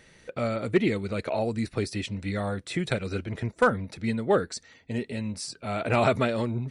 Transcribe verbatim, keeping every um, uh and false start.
uh, a video with like all of these PlayStation V R two titles that have been confirmed to be in the works, and it, and uh, and I'll have my own